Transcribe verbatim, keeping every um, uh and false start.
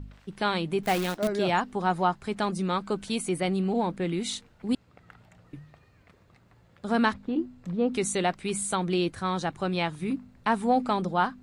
fabricant et détaillant Ikea pour avoir prétendument copié ces animaux en peluche, oui. Remarquez, bien que cela puisse sembler étrange à première vue, avouons qu'en droit,